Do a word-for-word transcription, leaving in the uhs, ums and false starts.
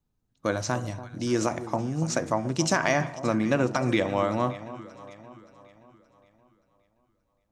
gọi là sao nhỉ, đi giải phóng giải phóng mấy cái trại á là mình đã được tăng điểm rồi đúng không?